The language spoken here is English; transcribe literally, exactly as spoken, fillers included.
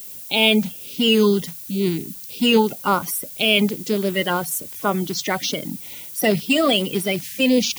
and healed you, healed us, and delivered us from destruction. So healing is a finished